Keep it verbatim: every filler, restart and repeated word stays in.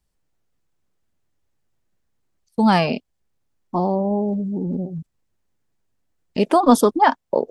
Sungai. Oh, itu maksudnya